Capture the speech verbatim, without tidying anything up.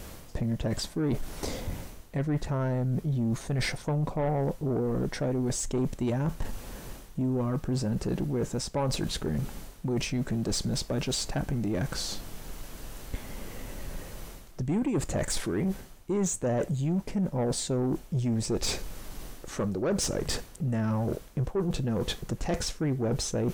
ping or text free. Every time you finish a phone call or try to escape the app, you are presented with a sponsored screen, which you can dismiss by just tapping the X. The beauty of text-free is that you can also use it from the website. Now, important to note, the text-free website